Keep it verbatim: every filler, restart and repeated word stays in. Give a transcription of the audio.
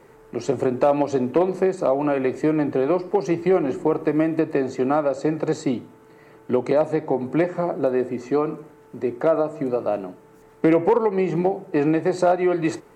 Nos enfrentamos entonces a una elección entre dos posiciones fuertemente tensionadas entre sí, lo que hace compleja la decisión de cada ciudadano. Pero por lo mismo es necesario el discernimiento